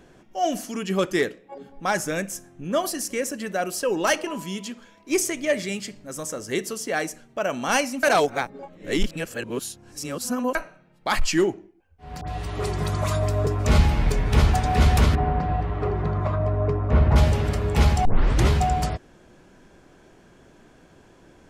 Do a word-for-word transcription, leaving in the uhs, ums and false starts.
ou um furo de roteiro? Mas antes, não se esqueça de dar o seu like no vídeo e seguir a gente nas nossas redes sociais para mais informações. Aí, sim, o Sambo partiu!